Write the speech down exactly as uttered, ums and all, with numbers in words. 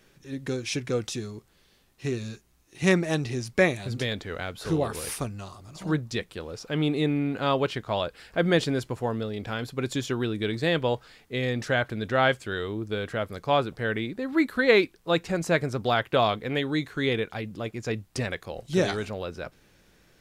it go, should go to his him and his band. His band too, absolutely. Who are phenomenal. It's ridiculous. I mean, in uh, what you call it? I've mentioned this before a million times, but it's just a really good example. In Trapped in the Drive-Thru, the Trapped in the Closet parody, they recreate like ten seconds of Black Dog, and they recreate it I like it's identical to yeah. the original Led Zeppelin.